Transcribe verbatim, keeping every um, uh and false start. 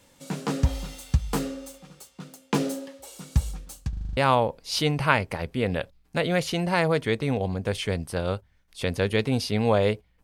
要心态改变了，那因为心态会决定我们的选择，选择决定行为，